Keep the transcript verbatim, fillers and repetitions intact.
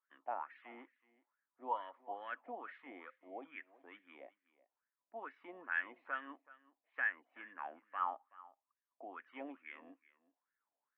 大师，若佛住世无一此也。不心难生，善心难发。故经云：